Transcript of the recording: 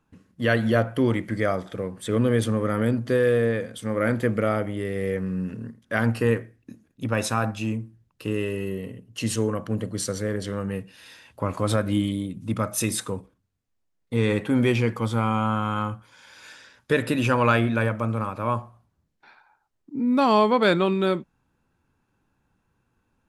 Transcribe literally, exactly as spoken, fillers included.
Gli, gli attori più che altro, secondo me sono veramente, sono veramente bravi e, mh, e anche i paesaggi che ci sono appunto in questa serie, secondo me, qualcosa di, di pazzesco. E tu invece cosa... Perché diciamo l'hai l'hai abbandonata, va? No, vabbè, non.